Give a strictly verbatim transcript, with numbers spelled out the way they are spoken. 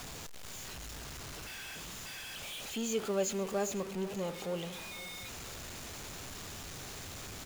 физика восьмой класс магнитное поле